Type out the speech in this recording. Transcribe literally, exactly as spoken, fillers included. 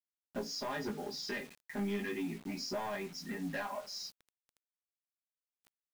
A sizable Sikh community resides in Dallas.